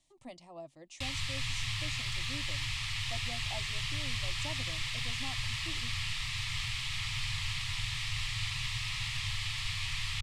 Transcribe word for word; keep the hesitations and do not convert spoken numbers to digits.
Imprint, however, transfers the suspicion to Reuben, but yet, as your theory makes evident, it does not completely...